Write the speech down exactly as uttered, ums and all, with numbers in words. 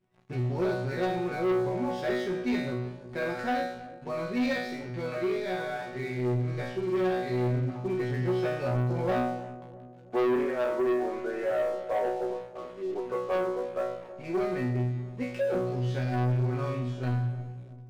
Igual, verán, vamos a eso, entiendo. Trabajar, buenos días, señor Noriega, eh, amiga suya, eh, Julio, soy yo, saludamos, ¿cómo va? Muy bien, Arturo, buen día, Pablo, un gusto estar en contacto. Igualmente, ¿de qué lo acusa el gobernador Insulano?